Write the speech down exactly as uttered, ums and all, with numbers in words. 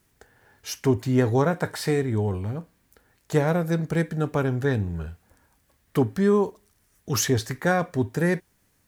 στο ότι η αγορά τα ξέρει όλα και άρα δεν πρέπει να παρεμβαίνουμε. Το οποίο ουσιαστικά αποτρέπει